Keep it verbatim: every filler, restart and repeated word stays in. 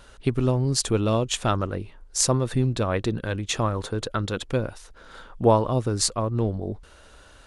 He belongs to a large family, some of whom died in early childhood and at birth, while others are normal.